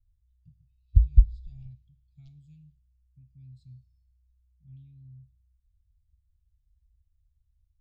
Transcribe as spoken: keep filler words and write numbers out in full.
So start thousand frequency audio.